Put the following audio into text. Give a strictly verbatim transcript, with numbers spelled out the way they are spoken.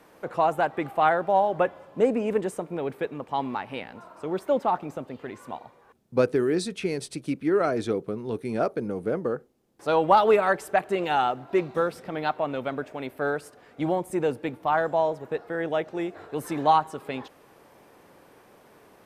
to cause that big fireball, but maybe even just something that would fit in the palm of my hand. So we're still talking something pretty small. But there is a chance to keep your eyes open looking up in November. So while we are expecting a big burst coming up on November twenty-first, you won't see those big fireballs with it very likely. You'll see lots of faint